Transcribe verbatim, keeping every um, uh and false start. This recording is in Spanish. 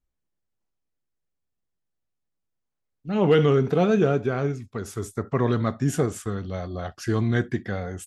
No, bueno, de entrada ya, ya es, pues, este, problematizas eh, la, la acción ética,